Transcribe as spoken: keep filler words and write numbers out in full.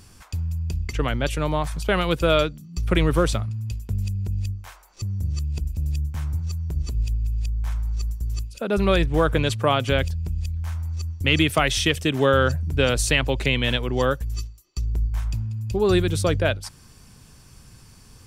Turn my metronome off. Experiment with uh, putting reverse on. So it doesn't really work in this project. Maybe if I shifted where the sample came in, it would work. But we'll leave it just like that.